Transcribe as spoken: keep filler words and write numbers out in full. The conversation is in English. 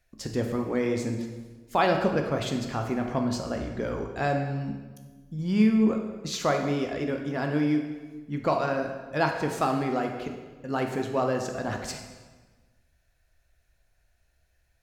to different ways. And final couple of questions, Kathy, and I promise I'll let you go. Um, you strike me, you know, you know, I know you you've got a an active family like life as well as an active